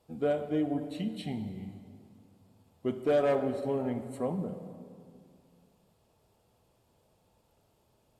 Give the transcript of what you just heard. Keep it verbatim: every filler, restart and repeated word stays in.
that they were teaching me, but that I was learning from them.